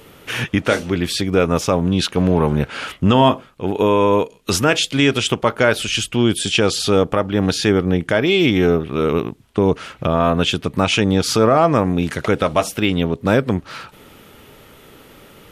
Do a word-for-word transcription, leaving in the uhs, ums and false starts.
и так были всегда на самом низком уровне. Но э, значит ли это, что пока существует сейчас проблема с Северной Кореей, э, то э, значит, отношения с Ираном и какое-то обострение вот на этом